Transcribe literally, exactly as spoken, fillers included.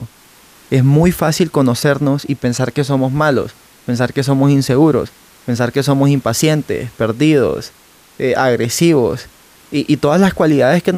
Es muy fácil conocernos y pensar que somos malos, pensar que somos inseguros, pensar que somos impacientes, perdidos, eh, agresivos y, y todas las cualidades que